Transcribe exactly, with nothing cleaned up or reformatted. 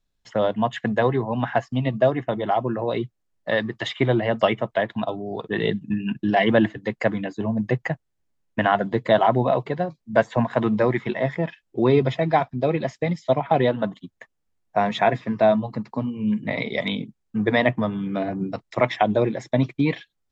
سواء الماتش في الدوري وهم حاسمين الدوري، فبيلعبوا اللي هو ايه، آه، بالتشكيله اللي هي الضعيفه بتاعتهم، او اللعيبه اللي في الدكه بينزلوهم الدكه من على الدكه يلعبوا بقى وكده. بس هم خدوا الدوري في الاخر. وبشجع في الدوري الاسباني الصراحه ريال مدريد. فمش عارف انت ممكن تكون، آه، يعني بما انك ما ما ما بتتفرجش على الدوري الاسباني كتير،